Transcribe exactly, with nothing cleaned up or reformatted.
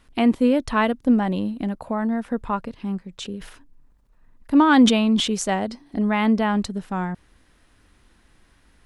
Anthea tied up the money in a corner of her pocket handkerchief. "Come on, Jane," she said, and ran down to the farm.